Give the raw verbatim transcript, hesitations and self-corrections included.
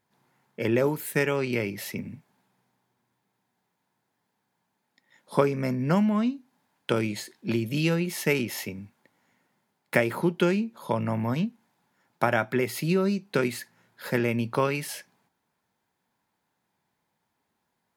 Eleuthero ieisin. Hoimennomoi tois lidioi seisin, kai hutoi honomoi, paraplesioi tois hellenikois